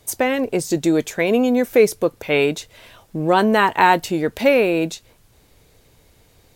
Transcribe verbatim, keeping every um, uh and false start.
spend is to do a training in your Facebook page, run that ad to your page,